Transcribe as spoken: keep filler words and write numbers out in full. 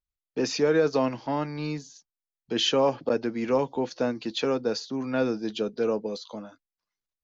بسیاری از آنها نیز به شاه بد و بیراه گفتند که چرا دستور نداده جاده را باز کنند.